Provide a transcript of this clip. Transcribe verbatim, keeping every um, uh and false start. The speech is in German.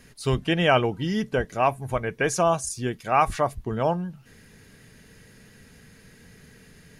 Zur Genealogie der Grafen von Edessa siehe Grafschaft Bouillon.